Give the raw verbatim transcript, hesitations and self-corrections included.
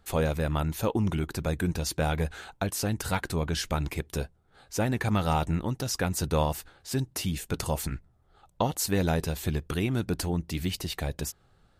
Feuerwehrmann verunglückte bei Güntersberge, als sein Traktorgespann kippte. Seine Kameraden und das ganze Dorf sind tief betroffen. Ortswehrleiter Philipp Brehme betont die Wichtigkeit des